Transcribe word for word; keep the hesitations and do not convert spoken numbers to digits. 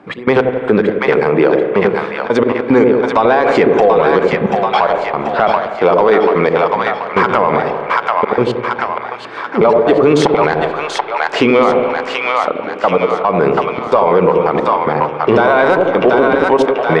พี่ไม่เป็นไม่เห็นทางเดียวไม่เห็นทางเดียวมันจะเป็นหนึ่งตอนแรกเขียนโพลมาเขียนโพลพอครับแล้วก็ไปทำเลยแล้วก็ไปพักกลับมาใหม่พักกลับมาพักกลับมาใหม่แล้วอย่าเพิ่งส่งนะอย่าเพิ่งส่งนะทิ้งไว้ก่อนทิ้งไว้ก่อนกลับมารอบหนึ่งต่อมาเป็นบทความที่ต่อมาได้ได้ถ้าเขียนปุ๊บ